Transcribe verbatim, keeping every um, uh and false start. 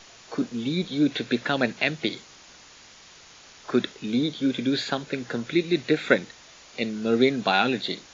could lead you to become an M P, could lead you to do something completely different in marine biology.